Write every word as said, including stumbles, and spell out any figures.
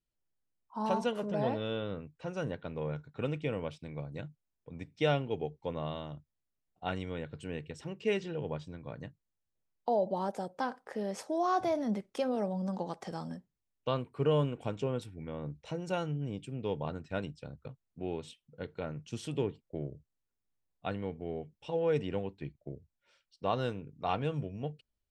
아, 탄산 같은 그래? 거는 탄산 약간 너 약간 그런 느낌으로 마시는 거 아니야? 뭐 느끼한 거 먹거나 아니면 약간 좀 이렇게 상쾌해지려고 마시는 거 아니야? 어, 맞아. 딱 그 소화되는 느낌으로 먹는 것 같아, 나는. 난 그런 관점에서 보면 탄산이 좀 더 많은 대안이 있지 않을까? 뭐 시- 약간 주스도 있고 아니면 뭐 파워에이드 이런 것도 있고 나는 라면 못 먹겠어.